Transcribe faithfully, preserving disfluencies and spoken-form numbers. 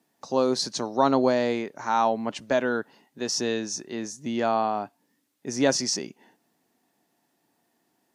close. It's a runaway. How much better this is is the uh, is the S E C.